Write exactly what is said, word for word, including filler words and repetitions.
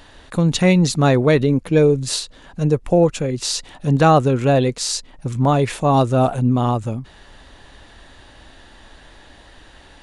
contains my wedding clothes and the portraits and other relics of my father and mother.